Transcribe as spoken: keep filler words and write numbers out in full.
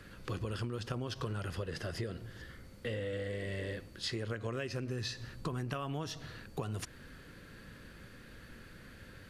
Pues por ejemplo estamos con la reforestación. Eh, si recordáis, antes comentábamos cuando